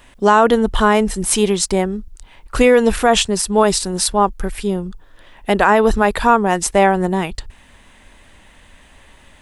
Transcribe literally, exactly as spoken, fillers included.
Loud in the pines and cedars dim, clear in the freshness moist in the swamp perfume, and I with my comrades there in the night.